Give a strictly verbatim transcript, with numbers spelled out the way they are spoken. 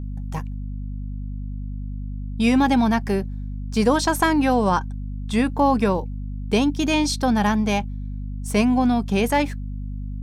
た。言うまでもなく、自動車産業は重工業、電気電子と並んで戦後の経済復